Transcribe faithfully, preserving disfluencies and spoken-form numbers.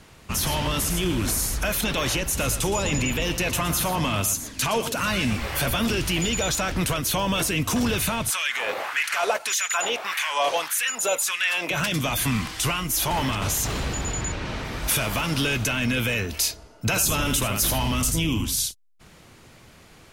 Transformers News. Öffnet euch jetzt das Tor in die Welt der Transformers. Taucht ein, verwandelt die mega starken Transformers in coole Fahrzeuge mit galaktischer Planetenpower und sensationellen Geheimwaffen. Transformers. Verwandle deine Welt. Das waren Transformers News.